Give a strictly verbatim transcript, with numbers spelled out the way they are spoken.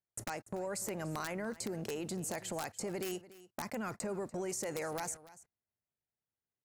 by coercing a minor to engage in sexual activity. Back in October, police say they arrested